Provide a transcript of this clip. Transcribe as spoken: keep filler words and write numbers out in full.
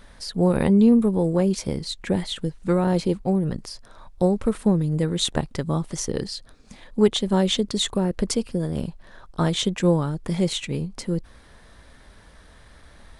were innumerable waiters dressed with variety of ornaments, all performing their respective offices, which if I should describe particularly, I should draw out the history to it.